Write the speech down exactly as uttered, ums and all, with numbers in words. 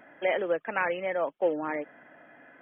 လည်းအဲ့လိုပဲခဏလေးနဲ့တော့ကုန်သွားတယ်